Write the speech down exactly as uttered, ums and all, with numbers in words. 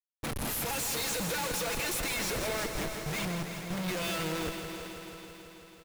fuss is about. So I guess these are the, the uh,